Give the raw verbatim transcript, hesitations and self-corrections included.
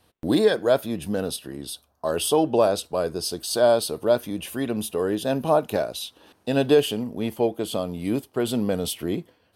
We at Refuge Ministries are so blessed by the success of Refuge Freedom Stories and podcasts. In addition, we focus on youth prison ministry,